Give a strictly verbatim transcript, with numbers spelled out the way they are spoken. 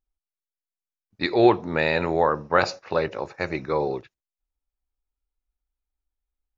The old man wore a breastplate of heavy gold.